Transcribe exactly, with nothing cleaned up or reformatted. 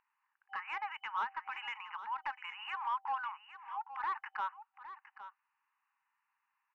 கல்யாண வீட்டு வாசப்படியில நீங்க போட்ட பெரிய மாக்கோலம் சூப்பரா இருக்குக்கா.